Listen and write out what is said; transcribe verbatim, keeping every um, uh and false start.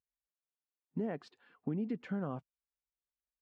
Next, we need to turn off